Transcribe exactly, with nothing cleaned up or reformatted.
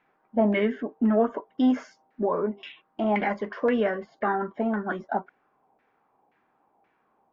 They moved northeastward and as a trio spawned families of